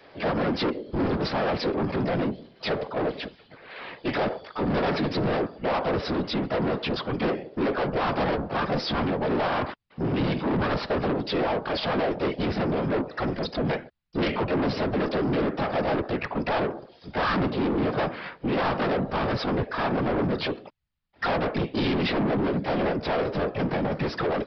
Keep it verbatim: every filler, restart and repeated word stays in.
నుంచి ముందుకు సాగాల్సి ఉంటుందని చెప్పుకోవచ్చు. ఇక కుంభరాశికి చెందిన వ్యాపారస్తుల జీవితంలో చూసుకుంటే ఈ యొక్క వ్యాపార భాగస్వామ్యం వల్ల మీకు మనస్పర్ధలు వచ్చే అవకాశాలు అయితే ఈ సమయంలో కనిపిస్తున్నాయి. మీ కుటుంబ సభ్యులతో మీరు తగాదాలు పెట్టుకుంటారు. దానికి మీ యొక్క వ్యాపార భాగస్వామ్య కారణంగా ఉండొచ్చు. కాబట్టి ఈ విషయంలో మీరు తగిన జాగ్రత్తలు ఎంతైనా తీసుకోవాలి.